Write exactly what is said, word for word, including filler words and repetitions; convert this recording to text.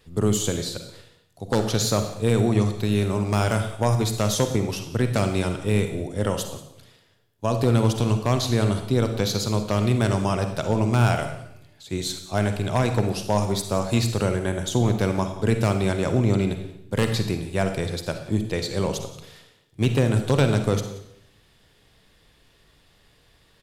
Brysselissä. Kokouksessa E U-johtajien on määrä vahvistaa sopimus Britannian E U-erosta. Valtioneuvoston kanslian tiedotteessa sanotaan nimenomaan, että on määrä, siis ainakin aikomus vahvistaa historiallinen suunnitelma Britannian ja unionin Brexitin jälkeisestä yhteiselosta. Miten todennäköistä